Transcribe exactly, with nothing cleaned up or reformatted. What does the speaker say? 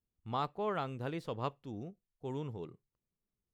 মাকৰ ৰাংঢালী স্বভাৱটোও কৰুণ হল